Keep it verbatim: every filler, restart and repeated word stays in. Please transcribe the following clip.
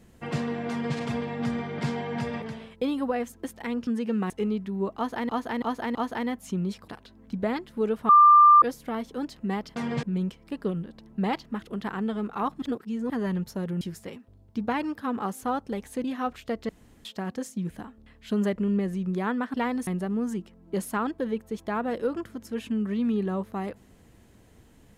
Inigo Waves ist ein kleinsiges Indie-Duo aus, ein, aus, ein, aus, ein, aus einer ziemlich großen Stadt. Die Band wurde von Österreich und Matt Mink gegründet. Matt macht unter anderem auch Riesen unter seinem Pseudonym Tuesday. Die beiden kommen aus Salt Lake City, Hauptstadt des Staates Utah. Schon seit nunmehr sieben Jahren machen Kleines gemeinsam Musik. Ihr Sound bewegt sich dabei irgendwo zwischen dreamy Lo-Fi